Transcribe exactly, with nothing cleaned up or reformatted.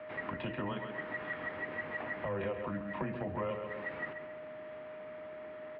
particularly? I already have pretty, pretty full breath.